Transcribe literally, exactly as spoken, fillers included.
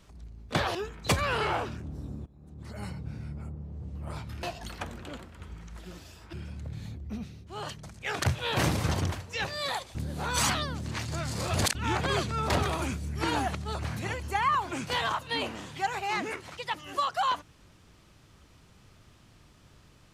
her down! Get off me! Get her hands! Get the fuck off!